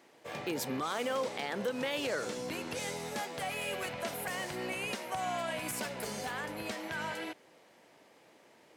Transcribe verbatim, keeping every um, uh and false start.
is Mino and the Mayor. Begin the day with a friendly voice, a companion on